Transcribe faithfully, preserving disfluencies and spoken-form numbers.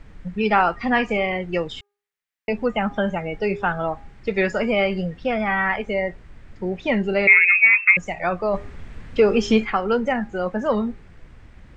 遇到看到一些有趣，会互相分享给对方咯。就比如说一些影片呀、一些图片之类的分享，然后过后就一起讨论这样子哦。可是我们